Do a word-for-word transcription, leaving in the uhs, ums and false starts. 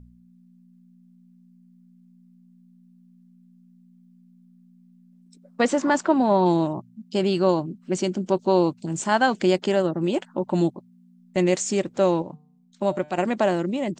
Pues es más como que digo, me siento un poco cansada o que ya quiero dormir o como tener cierto, como prepararme para dormir.